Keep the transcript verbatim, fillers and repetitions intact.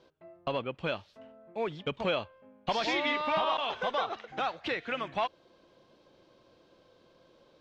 봐봐 몇 퍼야? 어 이 몇 퍼야? 봐봐 십이 퍼. 봐봐 봐봐. 야 오케이 그러면 과